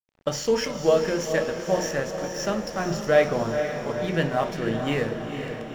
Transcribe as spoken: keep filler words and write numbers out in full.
A social worker said the process could sometimes drag on for even up to a year.